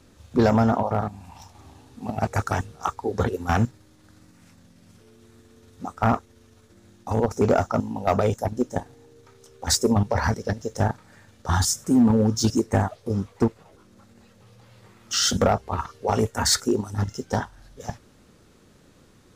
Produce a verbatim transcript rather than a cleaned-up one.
Bila mana orang mengatakan aku beriman, maka Allah tidak akan mengabaikan kita, pasti memperhatikan kita, pasti menguji kita untuk seberapa kualitas keimanan kita, ya.